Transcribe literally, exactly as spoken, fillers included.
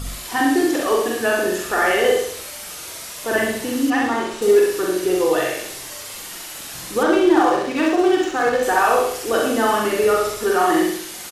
Tempted to open it up and try it, but I'm thinking I might save it for the giveaway. Let me know. If you guys want me to try this out, let me know and maybe I'll just put it on Instagram.